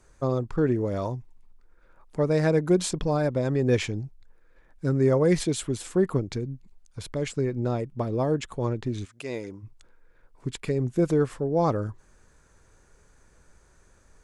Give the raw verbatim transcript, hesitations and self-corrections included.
on pretty well, for they had a good supply of ammunition, and the oasis was frequented, especially at night, by large quantities of game, which came thither for water.